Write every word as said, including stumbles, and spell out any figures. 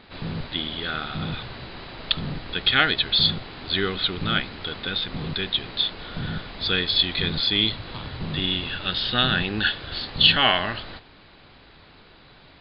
the uh, the characters zero through nine, the decimal digits. So as you can see, the assigned char